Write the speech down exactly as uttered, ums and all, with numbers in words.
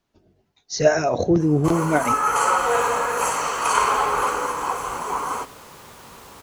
سآخذه معي.